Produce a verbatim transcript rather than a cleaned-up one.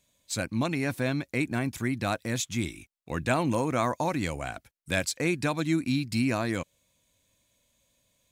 It's at money f m eight nine three dot s g or download our audio app. That's A W E D I O.